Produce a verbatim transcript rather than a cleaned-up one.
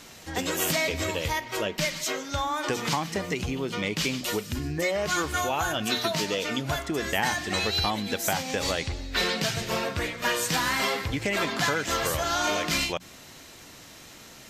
today. Like, the content that he was making would never fly on YouTube today, and you have to adapt and overcome the fact that, like, you can't even curse, bro. Like, like